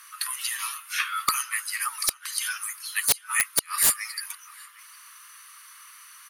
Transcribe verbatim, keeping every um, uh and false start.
tongera gukandagira mu kindi gihugu na kimwe cya Afurika.